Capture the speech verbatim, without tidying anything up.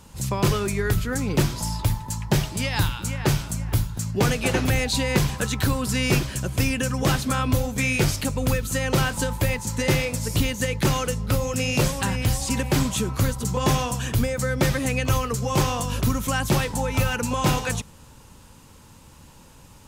Follow your dreams. Yeah. yeah. Wanna get a mansion, a jacuzzi, a theater to watch my movies, couple whips and lots of fancy things. The kids they call the Goonies. I see the future, crystal ball, mirror, mirror hanging on the wall. Who the fly white boy of the mall? Got you